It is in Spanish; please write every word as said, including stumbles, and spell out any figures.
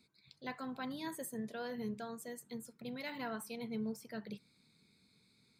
La compañía se centró desde entonces en sus primeras grabaciones de música cristiana.